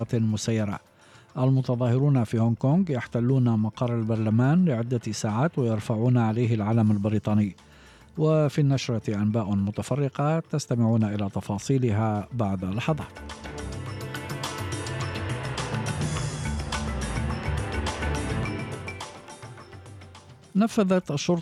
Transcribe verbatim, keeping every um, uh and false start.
مسيرة. المتظاهرون في هونغ كونغ يحتلون مقر البرلمان لعدة ساعات ويرفعون عليه العلم البريطاني. وفي النشرة أنباء متفرقة تستمعون إلى تفاصيلها بعد لحظات. نفذت الشرطة